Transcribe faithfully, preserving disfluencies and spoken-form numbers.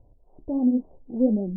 Spanish women.